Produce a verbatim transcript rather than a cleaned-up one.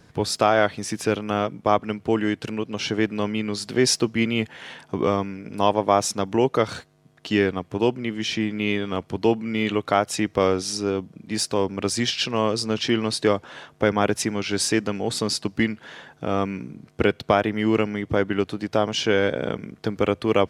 po stajah, in sicer na Babnem polju je trenutno še vedno minus dve stopinji, um, Nova vas na Blokah, ki je na podobni višini, na podobni lokaciji, pa z isto mraziščno značilnostjo, pa ima recimo že sedem osem stopinj. Um, pred parimi urami pa je bilo tudi tam še um, temperatura